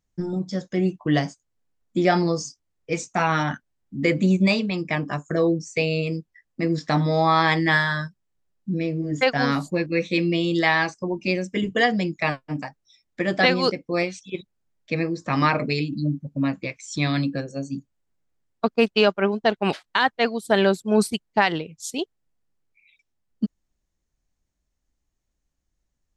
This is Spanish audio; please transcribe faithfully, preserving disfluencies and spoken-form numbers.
muchas películas. Digamos, está de Disney, me encanta Frozen, me gusta Moana, me ¿Te gusta gus- Juego de Gemelas, como que esas películas me encantan. Pero te también gu- te puedo decir que me gusta Marvel y un poco más de acción y cosas así. ok, te iba a preguntar como, ah, ¿te gustan los musicales? ¿Sí?